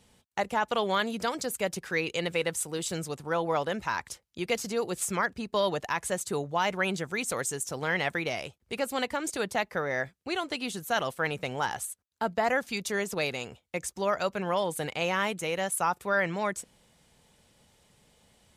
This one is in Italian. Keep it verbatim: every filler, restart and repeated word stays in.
At Capital One, you don't just get to create innovative solutions with real-world impact. You get to do it with smart people with access to a wide range of resources to learn every day. Because when it comes to a tech career, we don't think you should settle for anything less. A better future is waiting. Explore open roles in A I, data, software, and more. T-